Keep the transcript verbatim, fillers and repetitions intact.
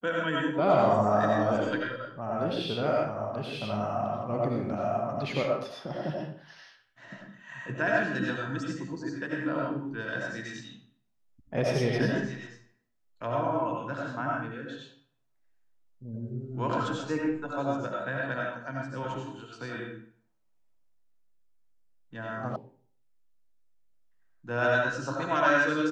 لا معلش، لا معلش، انا راجل آه، ما عنديش وقت. انت عارف ان اللي حمسني في الجزء الثالث بقى وجود آسر ياسين. آسر ياسين. اه دخل معاهم يا باشا، واخد مم. شخصيه جديده خالص بقى، فاهم؟ فانا متحمس قوي اشوف الشخصيه دي يعني. ده ده تقييمه على اي اس او